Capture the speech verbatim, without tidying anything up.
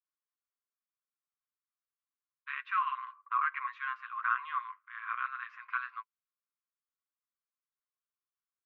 De hecho, ahora que mencionas el uranio, eh, hablando de centrales